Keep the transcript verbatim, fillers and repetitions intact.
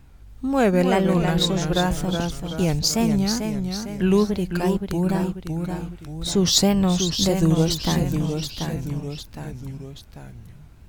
Mueve la luna sus brazos y enseña, lúbrica y pura, sus senos de duro estaño.